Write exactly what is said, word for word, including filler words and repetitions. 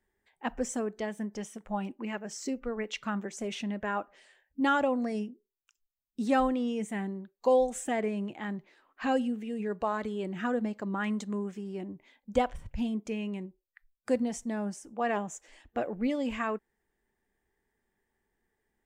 episode doesn't disappoint. We have a super rich conversation about not only yonis and goal setting and how you view your body and how to make a mind movie and depth painting and goodness knows what else, but really how